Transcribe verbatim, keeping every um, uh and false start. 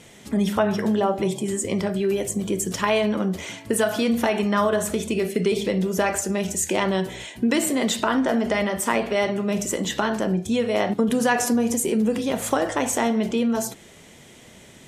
Und ich freue mich unglaublich, dieses Interview jetzt mit dir zu teilen, und es ist auf jeden Fall genau das Richtige für dich, wenn du sagst, du möchtest gerne ein bisschen entspannter mit deiner Zeit werden, du möchtest entspannter mit dir werden und du sagst, du möchtest eben wirklich erfolgreich sein mit dem, was du